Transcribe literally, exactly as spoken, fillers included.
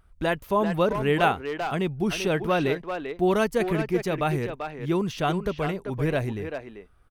प्लॅटफॉर्मवर रेडा आणि बुश शर्टवाले पोराच्या खिडकीच्या बाहेर येऊन शांतपणे उभे राहिले.